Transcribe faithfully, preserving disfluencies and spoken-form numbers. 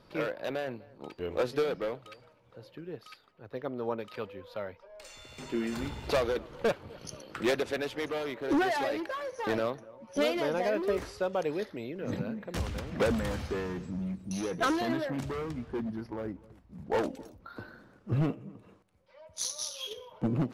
Alright, hey man, let's do it, bro. Let's do this. I think I'm the one that killed you, sorry. Too easy? It's all good. You had to finish me, bro? You could've just like, you, you know? Look, man, I gotta take somebody with me, you know that. Come on, man. That man said you, you had to I'm finish me, bro? You couldn't just like, whoa.